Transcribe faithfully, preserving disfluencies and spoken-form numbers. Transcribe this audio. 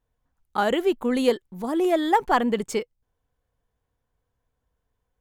அருவி குளியல், வலி எல்லாம் பறந்துடுச்சு.